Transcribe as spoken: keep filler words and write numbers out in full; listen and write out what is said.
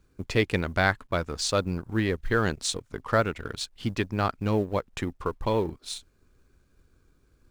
Taken aback by the sudden reappearance of the creditors, he did not know what to propose.